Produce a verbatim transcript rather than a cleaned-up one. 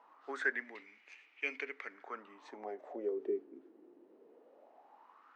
好似啲門讓到啲貧困兒成為富有的。